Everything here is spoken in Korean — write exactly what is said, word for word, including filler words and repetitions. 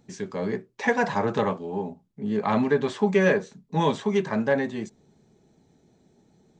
있을까? 이게 태가 다르더라고. 이 아무래도 속에, 어, 속이 단단해져